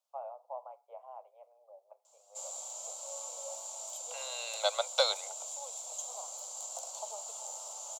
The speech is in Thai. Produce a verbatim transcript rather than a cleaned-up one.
พอพอมาเกียร์ห้าอะไรเงี้ยมันเหมือนมันทิ้งไว้แบบอืมเหมือนมันตื่น